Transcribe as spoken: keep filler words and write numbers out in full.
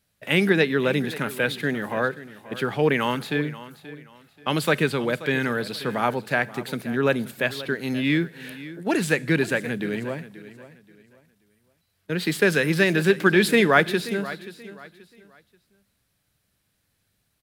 Anger that you're letting just kind of fester in your heart, that you're holding on to, almost like as a weapon or as a survival tactic, something you're letting fester in you. What is that good is that going to do anyway? Notice he says that. He's saying, does it produce any righteousness?